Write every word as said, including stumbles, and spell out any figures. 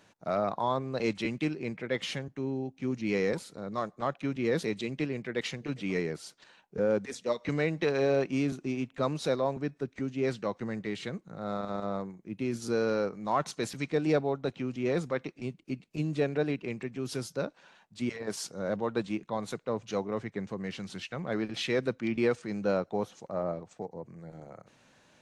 uh, on a gentle introduction to Q G I S, uh, not, not Q G I S, a gentle introduction to G I S. Uh, this document uh, is, it comes along with the Q G I S documentation. Uh, it is uh, not specifically about the Q G I S, but it, it in general, it introduces the G I S, uh, about the G concept of geographic information system. I will share the P D F in the course uh, for, um, uh,